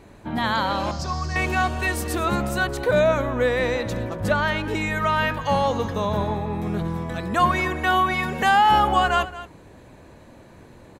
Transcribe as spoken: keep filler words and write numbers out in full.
Now, toning up this took such courage. I'm dying here, I'm all alone. I know you know you know what I'm